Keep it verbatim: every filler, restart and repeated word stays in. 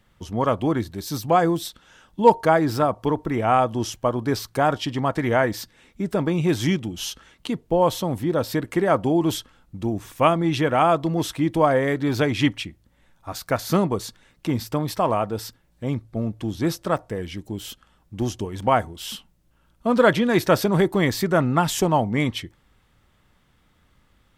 Os moradores desses bairros, locais apropriados para o descarte de materiais e também resíduos que possam vir a ser criadouros do famigerado mosquito Aedes aegypti. As caçambas que estão instaladas em pontos estratégicos dos dois bairros. Andradina está sendo reconhecida nacionalmente